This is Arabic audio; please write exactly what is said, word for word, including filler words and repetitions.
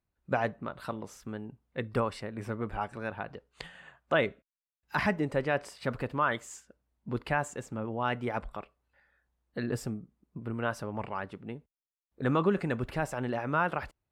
بعد ما نخلص من الدوشة اللي سببها عقل غير هادئ. طيب أحد إنتاجات شبكة مايكس بودكاست اسمه وادي عبقر. الاسم بالمناسبة مرة عجبني. لما أقول لك إنه بودكاست عن الأعمال راح